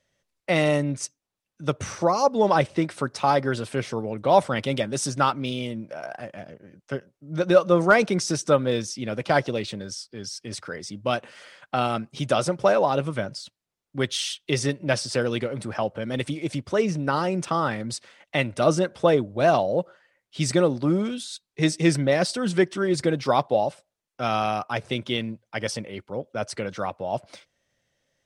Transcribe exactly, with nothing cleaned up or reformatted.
And the problem, I think, for Tiger's official world golf ranking, again, this does not mean uh, the, the the ranking system is, you know, the calculation is is is crazy, but um, he doesn't play a lot of events, which isn't necessarily going to help him. And if he if he plays nine times and doesn't play well, he's going to lose his his Masters victory is going to drop off. Uh, I think in I guess in April that's going to drop off.